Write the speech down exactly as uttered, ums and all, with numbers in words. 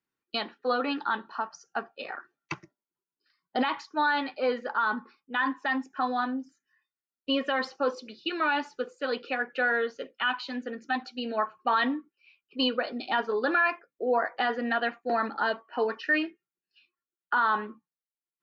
and floating on puffs of air. The next one is um, nonsense poems. These are supposed to be humorous with silly characters and actions, and it's meant to be more fun. It can be written as a limerick or as another form of poetry. Um,